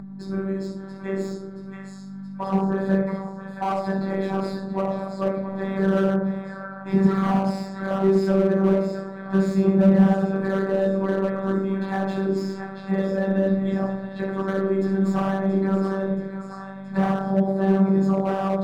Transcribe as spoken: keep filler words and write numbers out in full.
ostentatious, watches like there. These house is so good. The scene they have at the very end where like Review catches him and then, you know, temporarily to the time he goes in. That whole thing is allowed